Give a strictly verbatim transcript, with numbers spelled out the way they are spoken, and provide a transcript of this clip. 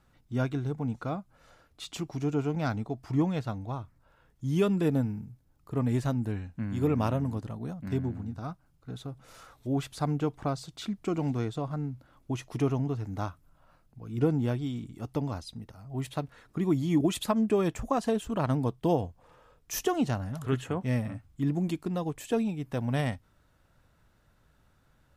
이야기를 해보니까 지출 구조 조정이 아니고 불용 예산과 이연되는 그런 예산들 음. 이거를 말하는 거더라고요. 대부분이 다. 그래서 오십삼조 플러스 칠조 정도에서 한 오십구조 정도 된다. 뭐 이런 이야기였던 것 같습니다. 오십삼 그리고 이 오십삼조의 초과 세수라는 것도 추정이잖아요. 그렇죠. 예, 일 분기 끝나고 추정이기 때문에